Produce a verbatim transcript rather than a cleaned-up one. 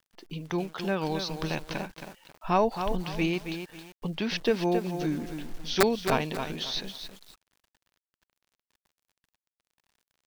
in dunkle Rosenblätter, haucht und weht und Düfte wogen wühlt, so deine Küsse.